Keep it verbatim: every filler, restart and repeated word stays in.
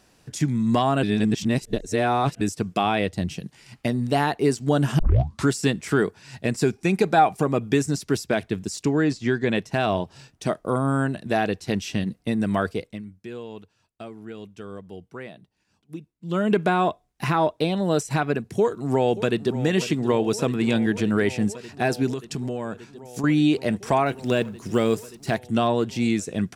to monitor is to buy attention. And that is one hundred percent true. And so think about, from a business perspective, the stories you're going to tell to earn that attention in the market and build a real durable brand. We learned about how analysts have an important role, but a diminishing role with some of the younger generations as we look to more free and product-led growth technologies and